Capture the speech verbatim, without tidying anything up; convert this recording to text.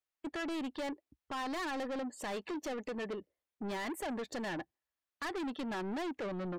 ത്തോടെ ഇരിക്കാൻ പല ആളുകളും സൈക്കിൾ ചവിട്ടുന്നതിൽ ഞാൻ സന്തുഷ്ടനാണ്. അതെനിക്ക് നന്നായി തോന്നുന്നു.